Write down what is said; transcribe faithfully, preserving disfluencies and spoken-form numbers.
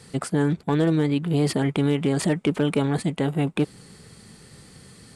Excellent. Honor Magic V S Ultimate Real Set Triple Camera Setup fifty